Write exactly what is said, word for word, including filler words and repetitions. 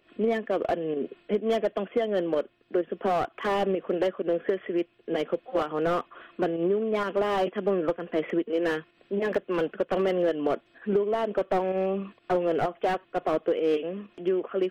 เนี่ยกับอันเฮ็ดเนี่ยก็ต้องเสียเงินหมดโดยเฉพาะถ้ามีคนใดคนหนึ่งเสียชีวิตในครอบครัวเขาเนาะมันยุ่งยากหลายถ้าบ่มีประกันภัยชีวิตนี่นะเนี่ยก็มันก็ต้องแม่นเงินหมดลูกหลานก็ต้องเอาเงินออกจากกระเป๋าตัวเองอยู่